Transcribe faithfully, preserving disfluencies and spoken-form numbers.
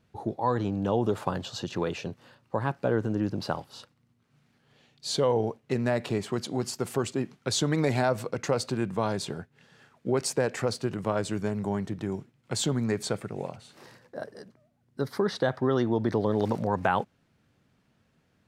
who already know their financial situation perhaps better than they do themselves. So in that case, what's, what's the first, assuming they have a trusted advisor, what's that trusted advisor then going to do, assuming they've suffered a loss? Uh, the first step really will be to learn a little bit more about